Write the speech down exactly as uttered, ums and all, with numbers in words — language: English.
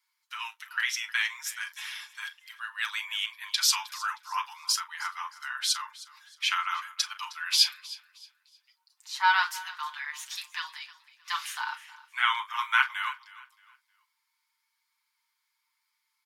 the, the crazy things that, that we really need and to solve the real problems that we have out there. So shout out to the builders. Shout out to the builders. Keep building. Don't stop. Now, on that note,